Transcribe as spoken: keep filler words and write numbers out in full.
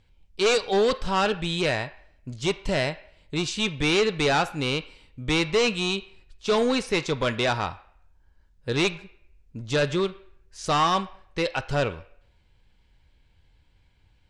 एह् ओह् थाह्र बी ऐ जित्थै ऋषि वेद व्यास ने वेदें गी च'ऊं हिस्सें च बंडेआ हा: ऋग, यजुर, साम ते अथर्व।